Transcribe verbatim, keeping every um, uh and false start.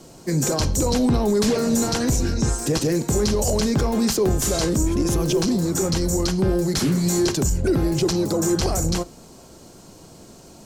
Top down and we well nice. Think when you're on it and we so fly. This a Jamaica, the world know we create. The real Jamaica we bad man.